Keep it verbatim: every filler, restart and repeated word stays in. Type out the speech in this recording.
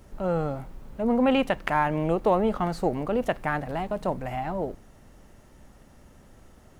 เออแล้วมึงก็ไม่รีบจัดการมึงรู้ตัวไม่มีความสุขมึงก็รีบจัดการแต่แรกก็จบแล้ว